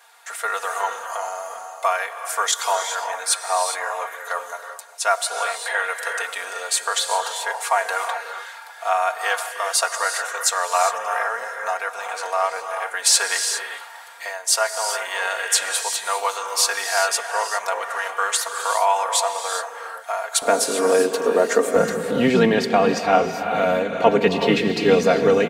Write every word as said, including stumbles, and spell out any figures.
refit their home uh, by first calling their municipality or local government. It's absolutely imperative that they do this, first of all, to fi find out uh, if uh, such retrofits are allowed in their area. Not everything is allowed in every city. And secondly, uh, it's useful to know whether the city has a program that would reimburse them for all or some of their uh, expenses related to the retrofit. Usually municipalities have uh, public education materials that relate